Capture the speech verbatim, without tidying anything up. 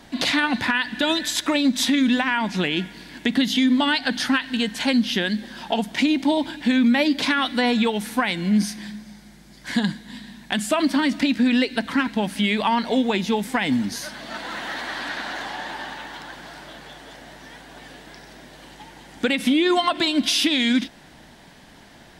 Cowpat, don't scream too loudly, because you might attract the attention of people who make out they're your friends. And sometimes people who lick the crap off you aren't always your friends. But if you are being chewed,